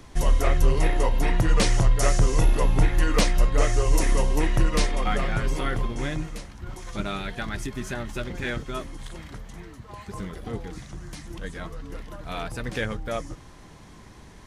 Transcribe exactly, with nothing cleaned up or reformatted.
I got the hook up, hook it up. I got the hook up, hook it up. I got the hook up, hook it up. Alright guys, sorry for the wind, but uh, I got my C T Sound seven K hooked up. Just in with focus. There you go. Uh, seven K hooked up.